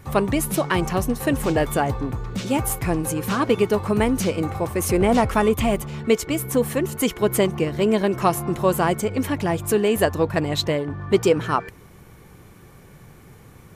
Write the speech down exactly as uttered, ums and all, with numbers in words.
von bis zu eintausendfünfhundert Seiten. Jetzt können Sie farbige Dokumente in professioneller Qualität mit bis zu fünfzig Prozent geringeren Kosten pro Seite im Vergleich zu Laserdruckern erstellen. Mit dem H P